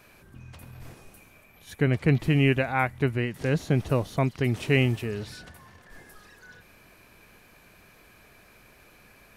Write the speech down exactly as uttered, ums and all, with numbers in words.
Just going to continue to activate this until something changes.